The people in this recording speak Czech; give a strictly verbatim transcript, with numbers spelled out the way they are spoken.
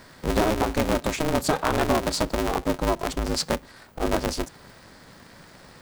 udělaly banky v letošním roce, anebo by se to mělo aplikovat až na zisky dva tisíce